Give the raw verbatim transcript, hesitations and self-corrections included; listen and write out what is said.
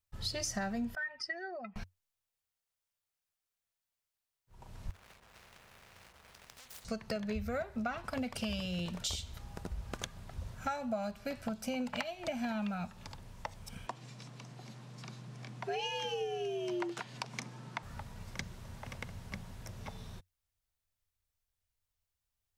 She's having fun too. Put the beaver back on the cage. How about we put him in the hammock? Whee!